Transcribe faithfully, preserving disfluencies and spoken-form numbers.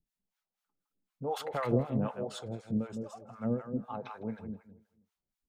North Carolina also has the most American Idol women.